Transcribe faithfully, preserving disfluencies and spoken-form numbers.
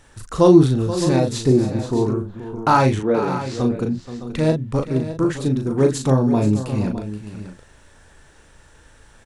Closing a sad state disorder, eyes red and sunken, Tad Butler burst into the Red Star mining camp.